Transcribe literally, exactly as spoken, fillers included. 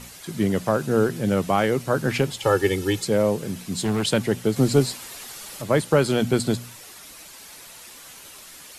to being a partner in a buyout partnerships targeting retail and consumer-centric businesses. A Vice President Business